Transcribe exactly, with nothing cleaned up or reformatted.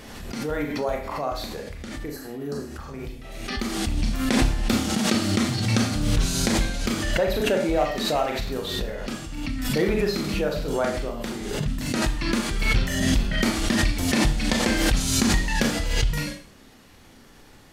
Very bright caustic. It's really clean. Thanks for checking out the Sonic Steel Stair. Maybe this is just the right drum for you.